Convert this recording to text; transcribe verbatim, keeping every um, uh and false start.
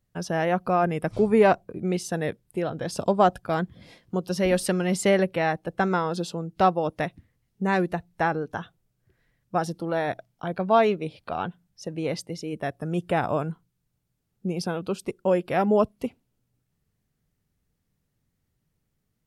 se jakaa niitä kuvia, missä ne tilanteessa ovatkaan, mutta se ei ole semmoinen selkeä, että tämä on se sun tavoite, näytä tältä, vaan se tulee aika vaivihkaan se viesti siitä, että mikä on niin sanotusti oikea muotti.